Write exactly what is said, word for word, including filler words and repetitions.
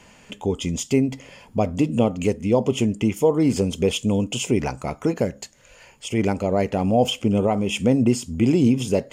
coaching stint but did not get the opportunity for reasons best known to Sri Lanka cricket. Sri Lanka right-arm off-spinner Ramesh Mendis believes that